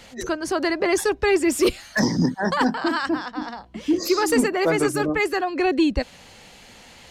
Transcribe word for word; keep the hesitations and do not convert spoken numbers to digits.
Quando sono delle belle sorprese, sì. Tipo se delle feste sorprese non gradite.